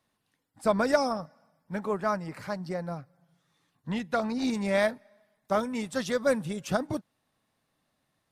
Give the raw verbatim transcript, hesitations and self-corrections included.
怎么样能够让你看见呢？你等一年，等你这些问题全部